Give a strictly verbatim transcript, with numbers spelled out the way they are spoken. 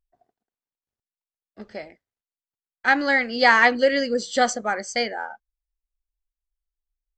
Okay. I'm learning. Yeah, I literally was just about to say that.